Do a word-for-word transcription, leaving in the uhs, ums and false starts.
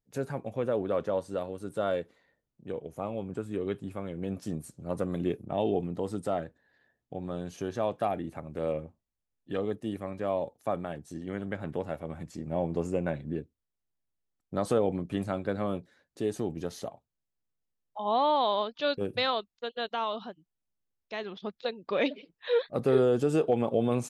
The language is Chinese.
就是他们会在舞蹈教室啊，或是在有，反正我们就是有一个地方有一面镜子，然后在那边练。然后我们都是在我们学校大礼堂的有一个地方叫贩卖机，因为那边很多台贩卖机，然后我们都是在那里练。然后所以我们平常跟他们接触比较少。哦，就对没有真的到很该怎么说正规。啊，对对对，就是我们我们